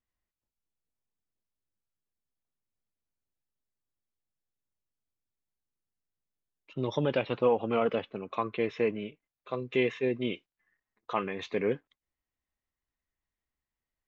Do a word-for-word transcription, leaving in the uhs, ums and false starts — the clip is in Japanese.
その褒めた人と褒められた人の関係性に、関係性に関連してる。